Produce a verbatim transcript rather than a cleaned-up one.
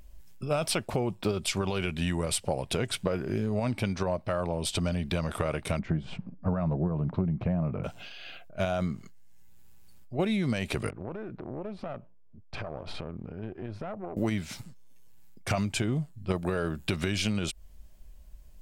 That's a quote that's related to U S politics, but one can draw parallels to many democratic countries around the world, including Canada. Um, what do you make of it? What, is, what does that tell us? Is that what we've come to, that where division is